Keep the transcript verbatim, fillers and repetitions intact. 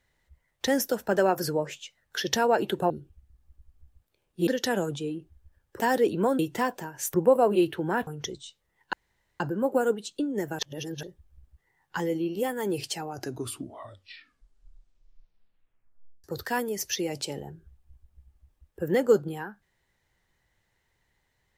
Często wpadała w złość, krzyczała i tupała. Jej czarodziej, stary i mądry jej tata spróbował jej tłumaczyć, aby mogła robić inne ważne rzeczy. Ale Liliana nie chciała tego słuchać. Spotkanie z przyjacielem. Pewnego dnia